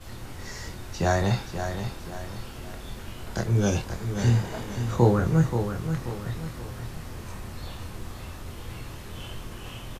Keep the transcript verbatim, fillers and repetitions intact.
Dài này, dài này, dài này. Tặng người, tặng người. Khổ lắm rồi, khổ lắm rồi, khổ lắm rồi.